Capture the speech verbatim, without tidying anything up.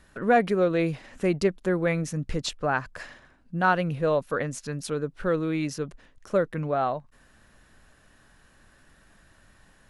Regularly, they dipped their wings in pitch black. Notting Hill, for instance, or the purlieus of Clerkenwell.